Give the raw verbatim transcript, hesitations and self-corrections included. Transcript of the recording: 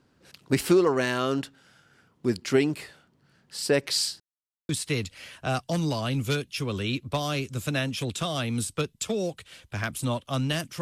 We fool around with drink, sex. Posted uh, online virtually by the Financial Times, but talk, perhaps not unnatural.